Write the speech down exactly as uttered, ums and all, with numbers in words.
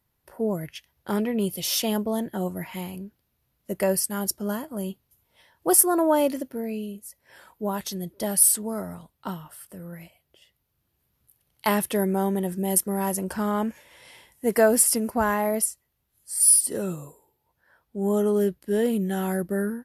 porch underneath a shambling overhang. The ghost nods politely, whistling away to the breeze, watching the dust swirl off the ridge. After a moment of mesmerizing calm, the ghost inquires, "So, what'll it be, Narber?"